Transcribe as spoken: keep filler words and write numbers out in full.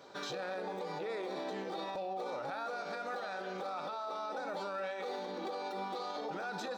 and gave to the poor, had a hammer and a heart and a brain. Now just